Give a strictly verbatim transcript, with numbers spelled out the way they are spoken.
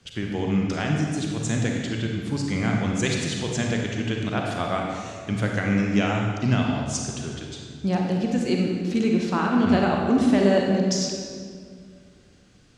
Beispiel wurden dreiundsiebzig Prozent der getöteten Fußgänger und sechzig Prozent der getöteten Radfahrer im vergangenen Jahr innerorts getötet. Ja, da gibt es eben viele Gefahren und leider auch Unfälle mit